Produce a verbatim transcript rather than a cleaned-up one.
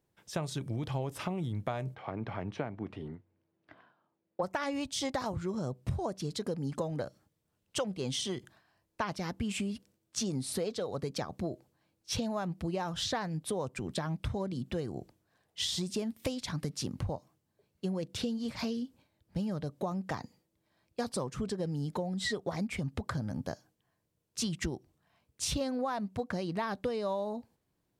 像是无头苍蝇般团团转不停。我大约知道如何破解这个迷宫了。重点是，大家必须紧随着我的脚步，千万不要擅作主张脱离队伍。时间非常的紧迫，因为天一黑，没有了光感，要走出这个迷宫是完全不可能的。记住，千万不可以落队哦。